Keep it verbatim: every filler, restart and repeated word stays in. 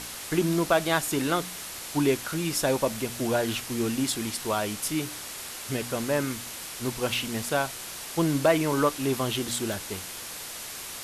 Plume nous pas gen assez lente pour l'écrit, ça yo pas gen courage pour yo lire sur l'histoire Haïti, mais quand même nous prenons ça pour nous bailler l'autre l'évangile sur la terre.